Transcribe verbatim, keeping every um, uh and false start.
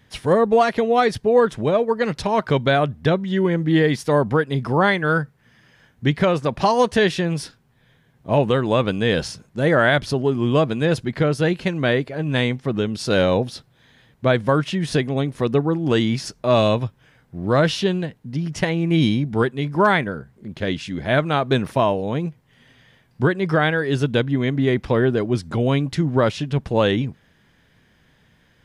For Black and White Sports, well, we're going to talk about W N B A star Brittney Griner because the politicians, oh, they're loving this. They are absolutely loving this because they can make a name for themselves by virtue signaling for the release of Russian detainee Brittney Griner. In case you have not been following, Brittney Griner is a W N B A player that was going to Russia to play